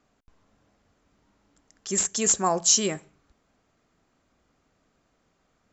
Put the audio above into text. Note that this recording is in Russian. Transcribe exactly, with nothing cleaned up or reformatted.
кис кис молчи